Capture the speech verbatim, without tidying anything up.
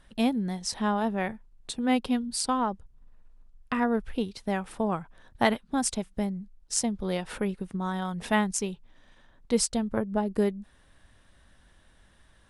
in this, however, to make him sob. I repeat, therefore, that it must have been simply a freak of my own fancy, distempered by good